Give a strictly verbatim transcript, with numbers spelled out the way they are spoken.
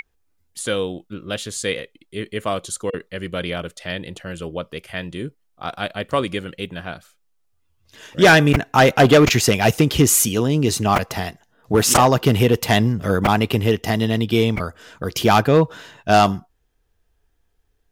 so let's just say if, if I were to score everybody out of ten in terms of what they can do, I, I'd probably give him eight and a half. Right? Yeah, I mean, I, I get what you're saying. I think his ceiling is not a ten. Where Salah can hit a ten, or Mane can hit a ten in any game, or or Thiago. Um,